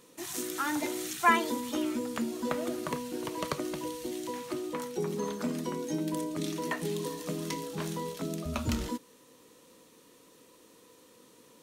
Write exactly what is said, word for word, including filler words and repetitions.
on the frying pan.